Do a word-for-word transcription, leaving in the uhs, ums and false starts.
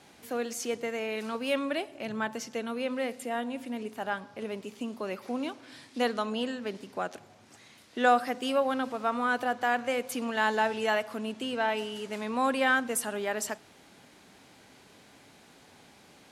El siete de noviembre, el martes siete de noviembre de este año, y finalizarán el veinticinco de junio del dos mil veinticuatro. Los objetivos, bueno, pues vamos a tratar de estimular las habilidades cognitivas y de memoria, desarrollar esa